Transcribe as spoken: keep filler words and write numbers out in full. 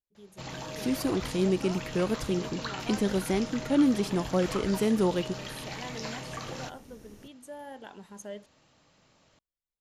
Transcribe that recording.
Süße und cremige Liköre trinken. Interessenten können sich noch heute im Sensoriken